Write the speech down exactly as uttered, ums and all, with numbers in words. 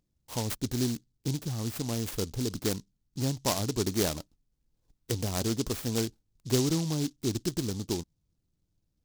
ഹോസ്പിറ്റലിൽ എനിക്ക് ആവശ്യമായ ശ്രദ്ധ ലഭിക്കാൻ ഞാൻ പാടുപെടുകയാണ്. എന്റെ ആരോഗ്യ പ്രശ്നങ്ങൾ ഗൗരവമായി എടുത്തിട്ടില്ലെന്ന് തോന്നുന്നു.